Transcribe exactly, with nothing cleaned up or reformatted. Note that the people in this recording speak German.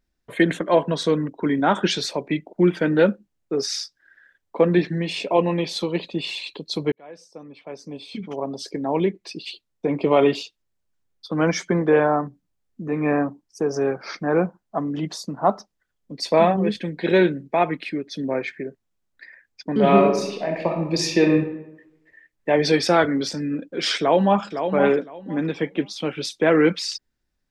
auf jeden Fall auch noch so ein kulinarisches Hobby cool fände. Das konnte ich mich auch noch nicht so richtig dazu begeistern. Ich weiß nicht, woran das genau liegt. Ich denke, weil ich so ein Mensch bin, der Dinge sehr, sehr schnell am liebsten hat. Und zwar Mhm. Richtung Grillen, Barbecue zum Beispiel. Dass man da Mhm. sich einfach ein bisschen, ja, wie soll ich sagen, ein bisschen schlau macht, weil im Endeffekt gibt es zum Beispiel Spare Ribs.